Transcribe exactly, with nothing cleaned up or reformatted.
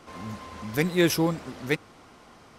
wenn ihr schon, wenn